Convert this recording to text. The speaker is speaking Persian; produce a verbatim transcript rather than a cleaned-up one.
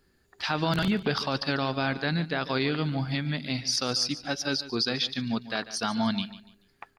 توانایی به خاطر آوردن دقایق مهم احساسی پس از گذشت مدت زمانی